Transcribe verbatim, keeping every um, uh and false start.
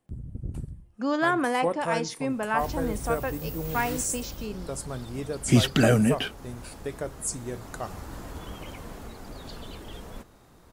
Gula Melaka ice cream belacan and salted egg fried fish skin. Dass man jederzeit He's blown it. Den Stecker ziehen kann.